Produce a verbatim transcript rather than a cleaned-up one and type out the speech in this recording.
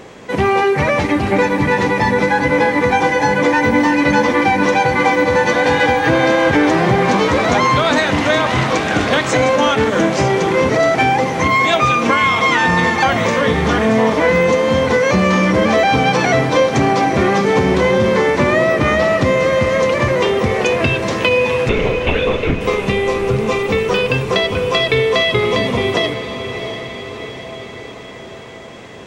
ahead, Bill. Texas Wanderers. Milton Brown, nineteen thirty-three thirty-four.